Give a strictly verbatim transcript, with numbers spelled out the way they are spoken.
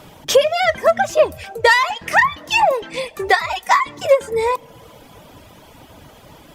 キリアカカシ、大歓喜大歓喜ですね。